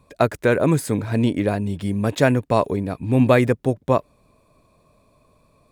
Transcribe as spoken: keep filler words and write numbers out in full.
ꯑꯈꯇꯔ ꯑꯃꯁꯨꯡ ꯍꯅꯤ ꯏꯔꯥꯅꯤꯒꯤ ꯃꯆꯥꯅꯨꯄꯥ ꯑꯣꯏꯅ ꯃꯨꯝꯕꯥꯏꯗ ꯄꯣꯛꯄ